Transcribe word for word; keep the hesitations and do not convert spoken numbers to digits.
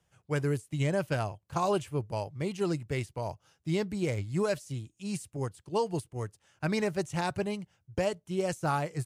Whether it's the N F L, college football, Major League Baseball, the N B A, U F C, esports, global sports. I mean, if it's happening, BetDSI is